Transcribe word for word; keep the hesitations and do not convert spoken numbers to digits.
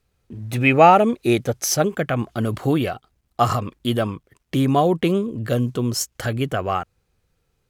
द्विवारम् एतत् सङ्कटम् अनुभूय अहम् इदं टीमौटिङ्ग् गन्तुं स्थगितवान्।